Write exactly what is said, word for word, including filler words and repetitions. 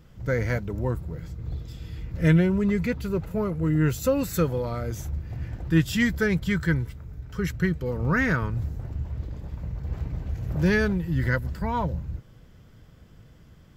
they had to work with. And then when you get to the point where you're so civilized that you think you can push people around, then you have a problem.